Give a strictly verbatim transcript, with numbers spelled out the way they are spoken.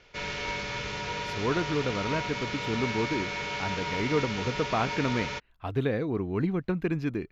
சோழர்களோட வரலாற்றை பத்தி சொல்லும்போது அந்த கைடோட முகத்தை பார்க்கணுமே, அதுல ஒரு ஒளிவட்டம் தெரிஞ்சது.